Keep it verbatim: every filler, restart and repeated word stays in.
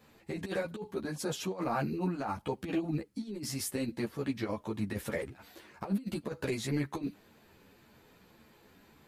ed il raddoppio del Sassuolo ha annullato per un inesistente fuorigioco di De Vrij. Al ventiquattresimo il con-